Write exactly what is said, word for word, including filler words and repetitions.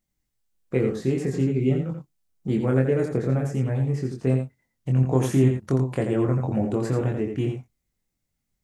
pero sí se sigue viviendo. Igual allá las personas, imagínese usted en un concierto que allá duran como doce horas de pie.